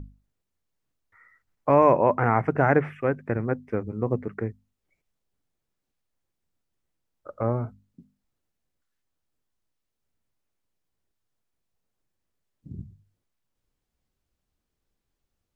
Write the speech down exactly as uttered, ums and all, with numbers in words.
اه اه، انا على فكرة عارف شوية كلمات باللغة التركية. اه.